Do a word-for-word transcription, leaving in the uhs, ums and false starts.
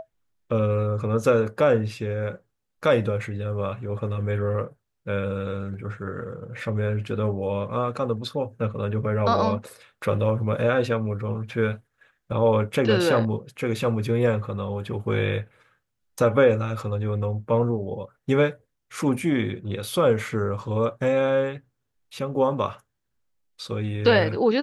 呃，可能再干一些，干一段时间吧，有可能没准儿，呃，就是上面觉得我啊干得不错，那可能就会让我嗯嗯，转到什么 A I 项目中去，然后这个对对对，项目这个项目经验可能我就会在未来可能就能帮助我，因为数据也算是和 A I 相关吧，所以对，我觉